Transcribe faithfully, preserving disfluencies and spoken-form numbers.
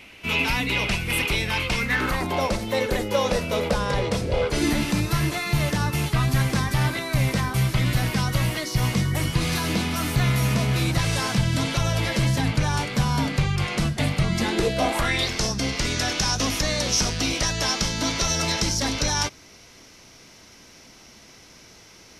Notario que se queda con el resto del resto del total. En mi bandera busca una calavera, encerrados ellos, escucha mi consejo, pirata, no todo lo que brilla es plata. Escucha mi consejo, libertados ellos, pirata, no todo lo que brilla es plata.